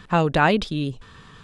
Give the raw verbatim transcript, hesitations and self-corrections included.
How died he?